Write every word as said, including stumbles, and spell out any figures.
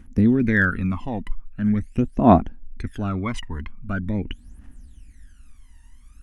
They were there in the hope and with the thought to fly westward by boat.